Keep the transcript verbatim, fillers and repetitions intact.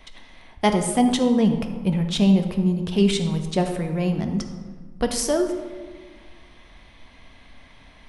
that essential link in her chain of communication with Jeffrey Raymond. But so